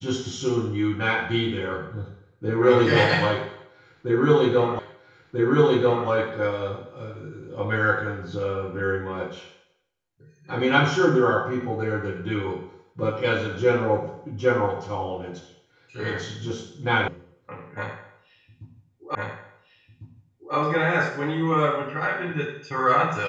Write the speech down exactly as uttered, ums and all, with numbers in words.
just as soon you not be there. They really don't like. They really don't. They really don't like uh, uh, Americans uh, very much. I mean, I'm sure there are people there that do, but as a general general tone, it's sure. it's just not. Okay. I was gonna ask, when you uh, were driving to Toronto,